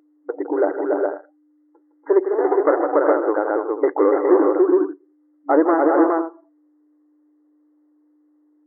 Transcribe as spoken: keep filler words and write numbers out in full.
particular. Seleccionemos para nuestro caso el color azul. Además, además